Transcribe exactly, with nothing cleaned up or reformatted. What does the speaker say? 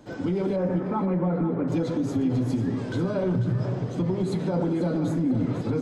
Вы являетесь самой важной поддержкой своих детей. Желаю, чтобы вы всегда были рядом с ними.